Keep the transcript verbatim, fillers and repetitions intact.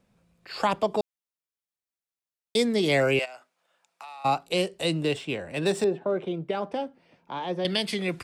tropical in the area uh, in, in this year. And this is Hurricane Delta. Uh, as I mentioned in